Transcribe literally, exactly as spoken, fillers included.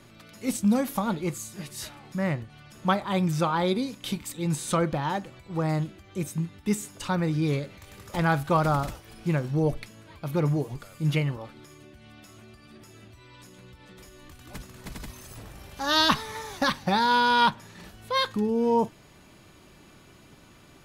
it's no fun. It's, it's, man, my anxiety kicks in so bad when it's this time of the year and I've got to, you know, walk. I've got to walk in general. Ah, fuck off.